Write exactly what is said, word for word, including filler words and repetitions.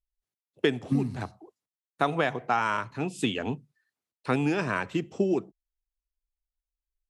เป็นพูดแบบทั้งแววตาทั้งเสียงทั้งเนื้อหาที่พูด